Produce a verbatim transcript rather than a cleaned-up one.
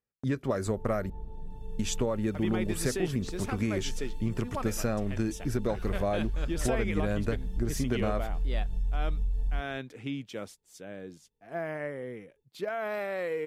e atuais operários. História do longo século vinte português. Interpretação de Isabel Carvalho, Flora Miranda, Gracinda Nave. And he just says, "Hey, Jay."